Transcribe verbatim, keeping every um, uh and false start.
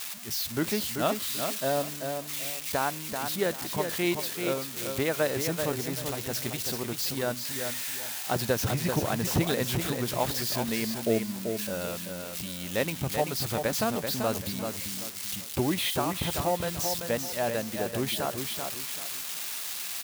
ist möglich, ne? ne? Ähm, ähm, dann, dann hier, hier konkret, konkret äh, wäre es sinnvoll gewesen, vielleicht das Gewicht zu reduzieren, also das Risiko eines Single-Engine-Fluges aufzunehmen, um ähm, die Landing-Performance zu verbessern, beziehungsweise die, die Durchstart-Performance, wenn er dann wieder durchstartet.